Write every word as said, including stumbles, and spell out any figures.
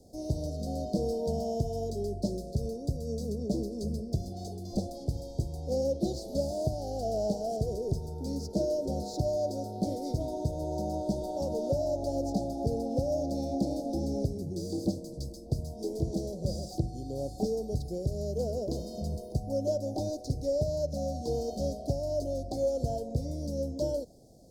Whenever we're together, you're the kind of girl I need in my life.